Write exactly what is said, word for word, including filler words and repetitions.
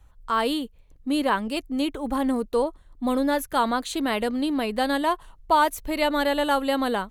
आई, मी रांगेत नीट उभा नव्हतो म्हणून आज कामाक्षी मॅडमनी मैदानाला पाच फेऱ्या मारायला लावल्या मला.